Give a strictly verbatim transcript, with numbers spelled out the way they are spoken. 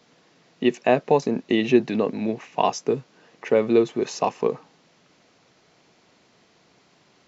if airports in Asia do not move faster travellers will suffer